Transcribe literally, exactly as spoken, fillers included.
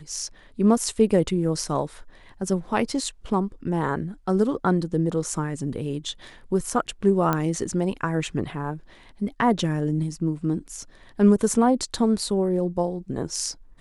You must figure to yourself as a whitish, plump man, a little under the middle size and age, with such blue eyes as many Irishmen have, and agile in his movements, and with a slight tonsorial baldness.